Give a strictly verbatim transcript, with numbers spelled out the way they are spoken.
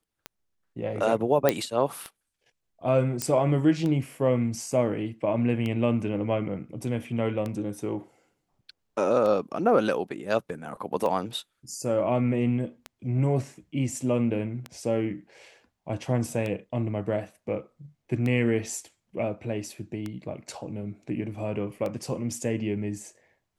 Yeah, Uh, exactly. but what about yourself? Um, so I'm originally from Surrey, but I'm living in London at the moment. I don't know if you know London at all. Uh, I know a little bit. Yeah, I've been there a couple of times. So I'm in northeast London. So I try and say it under my breath, but the nearest uh, place would be like Tottenham that you'd have heard of. Like the Tottenham Stadium is